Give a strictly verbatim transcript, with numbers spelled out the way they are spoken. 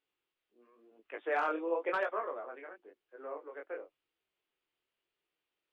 que sea algo que no haya prórroga, básicamente, es lo, lo que espero.